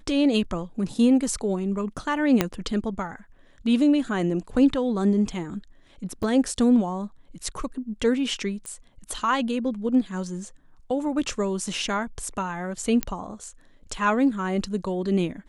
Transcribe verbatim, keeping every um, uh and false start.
Day in April, when he and Gascoigne rode clattering out through Temple Bar, leaving behind them quaint old London town, its blank stone wall, its crooked, dirty streets, its high-gabled wooden houses, over which rose the sharp spire of Saint Paul's, towering high into the golden air,